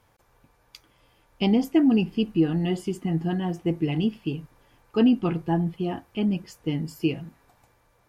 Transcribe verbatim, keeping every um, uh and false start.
En este municipio no existen zonas de planicie con importancia en extensión.